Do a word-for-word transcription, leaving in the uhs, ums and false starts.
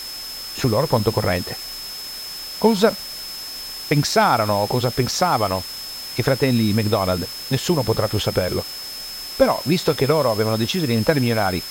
sul loro conto corrente. Cosa pensarono, cosa pensavano i fratelli McDonald? Nessuno potrà più saperlo. Però, visto che loro avevano deciso di diventare milionari